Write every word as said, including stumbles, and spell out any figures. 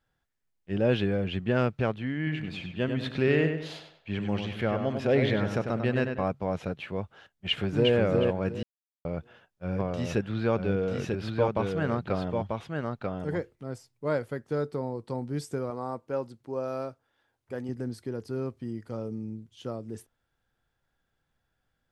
Et là, j'ai euh, j'ai bien perdu, je me suis bien musclé, puis je mange différemment. Mais c'est vrai que j'ai un certain bien-être par rapport à ça, tu vois. Mais je faisais, euh, on va dire, euh, euh, dix à douze heures euh, de, dix à de douze sport heures par semaine, de, hein, de quand même, sport hein. par semaine, hein, quand même, hein. OK, nice. Ouais, fait que toi, ton, ton but, c'était vraiment perdre du poids, gagner de la musculature, puis comme genre de l'esthétique.